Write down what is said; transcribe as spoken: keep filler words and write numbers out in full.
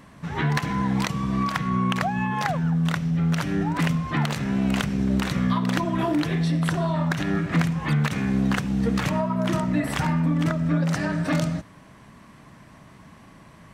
I'm going to Wichita to part from this opera forever.